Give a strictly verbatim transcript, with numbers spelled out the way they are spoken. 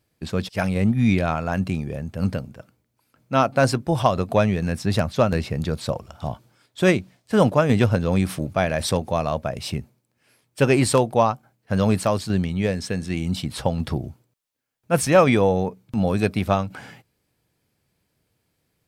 比如说蒋延玉啊、蓝鼎元等等的。那但是不好的官员呢，只想赚了钱就走了哈、哦，所以这种官员就很容易腐败来搜刮老百姓。这个一搜刮，很容易招致民怨，甚至引起冲突。那只要有某一个地方